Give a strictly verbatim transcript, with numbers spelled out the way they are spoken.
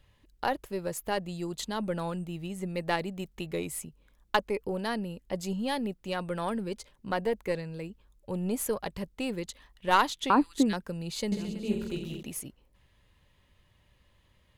ਅਰਥਵਿਵਸਥਾ ਦੀ ਯੋਜਨਾ ਬਣਾਉਣ ਦੀ ਵੀ ਜ਼ਿੰਮੇਦਾਰੀ ਦਿੱਤੀ ਗਈ ਸੀ ਅਤੇ ਉਨ੍ਹਾਂ ਨੇ ਅਜਿਹੀਆਂ ਨੀਤੀਆਂ ਬਣਾਉਣ ਵਿੱਚ ਮਦਦ ਕਰਨ ਲਈ ਉੱਨੀ ਸੌ ਅਠੱਤੀ ਵਿੱਚ ਰਾਸ਼ਟਰੀ ਯੋਜਨਾ ਕਮਿਸ਼ਨ ਦੀ ਨਿਯੁਕਤੀ ਕੀਤੀ ਸੀ।